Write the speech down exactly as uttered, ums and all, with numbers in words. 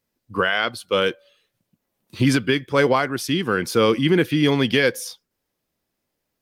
grabs, but he's a big play wide receiver. And so even if he only gets